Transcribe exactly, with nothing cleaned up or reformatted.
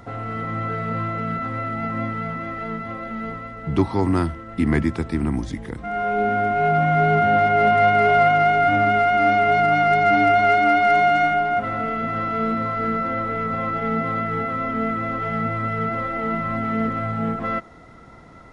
Duhovna i meditativna muzika.